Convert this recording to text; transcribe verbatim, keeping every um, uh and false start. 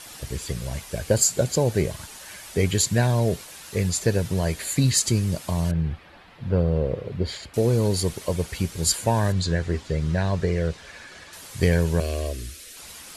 everything like that. That's that's all they are. They just now, instead of like feasting on the the spoils of other people's farms and everything, now they're they're um,